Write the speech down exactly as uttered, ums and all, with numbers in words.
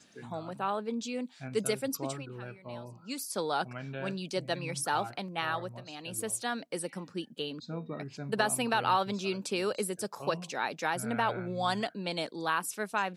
home with Olive and June, the difference between how your nails used to look when you did them yourself and now with the Mani system is a complete game. The best thing about Olive and June too is it's a quick dry. Dries in about one minute, lasts for five